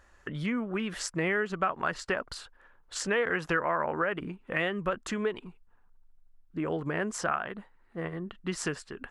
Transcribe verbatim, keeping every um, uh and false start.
You weave snares about my steps. Snares there are already, and but too many. The old man sighed and desisted.